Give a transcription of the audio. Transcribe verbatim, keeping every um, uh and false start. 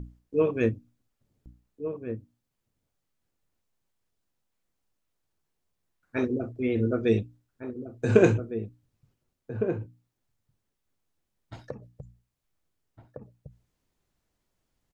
Vou ver, vou ver. Ai, nada a ver, nada a ver. Ai, nada nada a ver.